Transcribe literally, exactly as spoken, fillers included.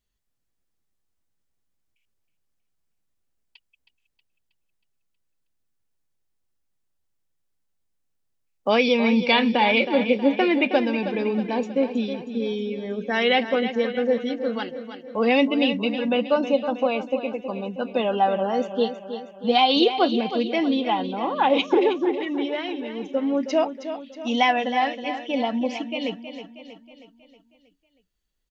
Oye, me encanta, ¿eh? Porque justamente cuando me preguntaste si si me gustaba ir a conciertos y así, pues bueno, obviamente mi mi primer concierto fue este que te comento, pero la verdad es que de ahí, pues me fui tendida, ¿no? Ahí me fui tendida y me gustó mucho. Y la verdad es que la música elec